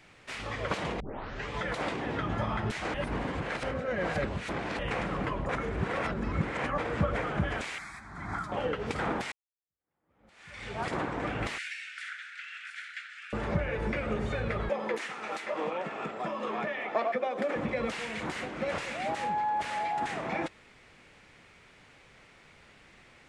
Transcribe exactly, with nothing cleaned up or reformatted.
Oh, come on, put it together for me.